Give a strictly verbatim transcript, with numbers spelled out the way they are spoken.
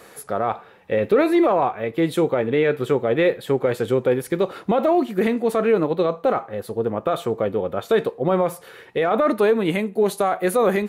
ですから、えー、とりあえず今は、えー、掲示紹介のレイアウト紹介で紹介した状態ですけど、また大きく変更されるようなことがあったら、えー、そこでまた紹介動画出したいと思います。えー、アダルト エム に変更した餌の変